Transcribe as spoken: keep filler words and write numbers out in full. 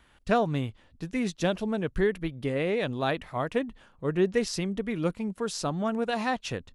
Tell me, did these gentlemen appear to be gay and light-hearted, or did they seem to be looking for someone with a hatchet?